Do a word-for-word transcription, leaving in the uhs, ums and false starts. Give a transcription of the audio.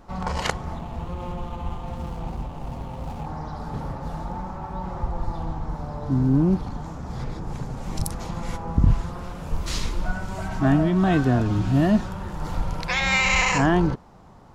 Hmm. Angry my darling, huh? Angry.